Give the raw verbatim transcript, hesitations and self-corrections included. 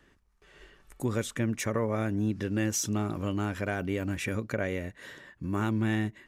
V kuchařském čarování dnes na vlnách rádia našeho kraje máme